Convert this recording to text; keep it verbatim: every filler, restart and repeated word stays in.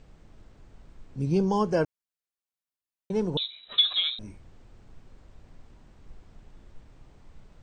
میگیم ما در نمی